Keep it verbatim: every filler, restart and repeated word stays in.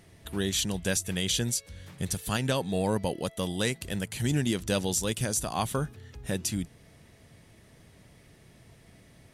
recreational destinations. And to find out more about what the lake and the community of Devil's Lake has to offer, head to